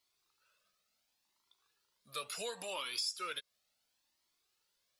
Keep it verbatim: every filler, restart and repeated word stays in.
The poor boy stood